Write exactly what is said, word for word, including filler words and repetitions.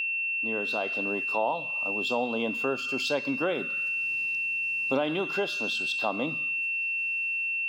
Near as I can recall, I was only in first or second grade. But I knew Christmas was coming.